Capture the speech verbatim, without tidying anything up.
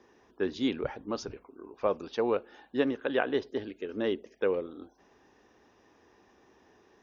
تسجيل واحد مصري يقول له فاضل شوا يعني قال لي علاش تهلك غنايتك توا